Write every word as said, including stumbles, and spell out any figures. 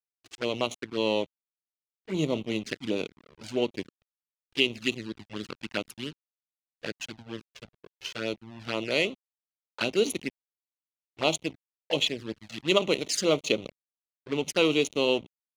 ma z tego, nie mam pojęcia ile złotych, pięć dziesięć złotych może z aplikacji przedłużanej, ale to jest takie, masz te osiem złotych, nie mam pojęcia, tak strzelam w ciemno. Bym obstawiał, że jest to